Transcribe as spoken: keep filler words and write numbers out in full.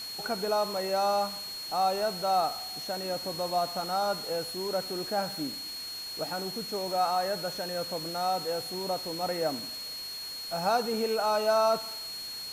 وكبلاب مياه آيات شنية تضباطناد سورة الكهف وحنوكتشوغا آيات شنية طبناد سورة مريم. هذه الآيات